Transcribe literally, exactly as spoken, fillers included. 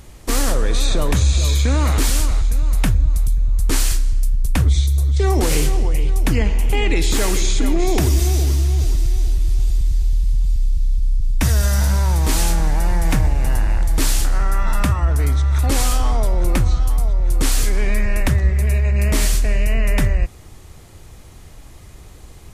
Barry's so sharp. Stewie, your head is so smooth.